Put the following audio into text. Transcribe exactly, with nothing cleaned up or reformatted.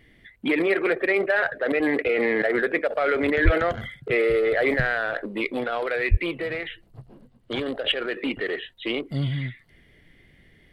Y el miércoles treinta, también en la Biblioteca Pablo Minelono, eh, hay una, una obra de títeres y un taller de títeres, ¿sí? Uh-huh.